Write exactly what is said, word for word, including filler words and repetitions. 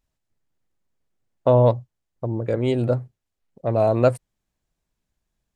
اه. طب ما جميل ده. انا عن نفسي